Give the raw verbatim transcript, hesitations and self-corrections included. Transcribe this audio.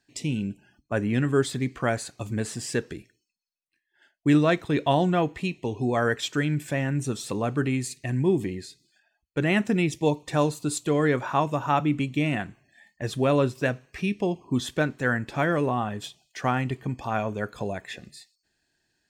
nineteen by the University Press of Mississippi. We likely all know people who are extreme fans of celebrities and movies, but Anthony's book tells the story of how the hobby began, as well as the people who spent their entire lives trying to compile their collections.